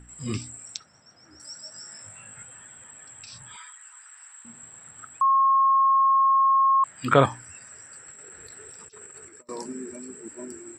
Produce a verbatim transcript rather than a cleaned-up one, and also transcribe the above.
करो